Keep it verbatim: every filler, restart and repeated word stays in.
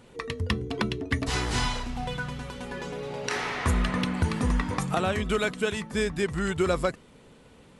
À la une de l'actualité, début de la vague